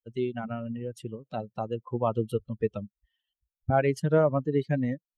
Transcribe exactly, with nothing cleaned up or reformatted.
যে নানা নানিরা ছিল তাদের খুব আদর যত্ন পেতাম। আর এছাড়া আমাদের এখানে